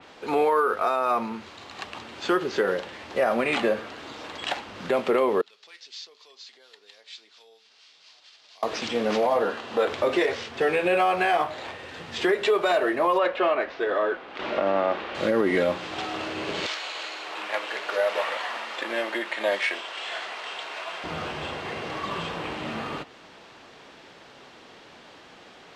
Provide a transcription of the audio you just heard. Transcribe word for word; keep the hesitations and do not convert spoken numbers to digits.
More um, surface area. Yeah, we need to dump it over. The plates are so close together they actually hold oxygen and water. But okay, turning it on now. Straight to a battery. No electronics there, Art. Uh, there we go. Didn't have a good grab on it. Didn't have a good connection.